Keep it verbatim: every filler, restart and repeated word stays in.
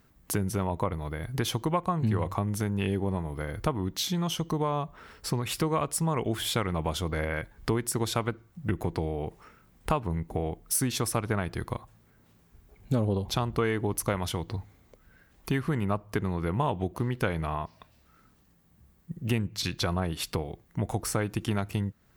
全然わかるので、で職場環境は完全に英語なので、うん、多分うちの職場その人が集まるオフィシャルな場所でドイツ語喋ることを多分こう推奨されてないというか、なるほど、ちゃんと英語を使いましょうとっていう風になってるので、まあ僕みたいな現地じゃない人も国際的な研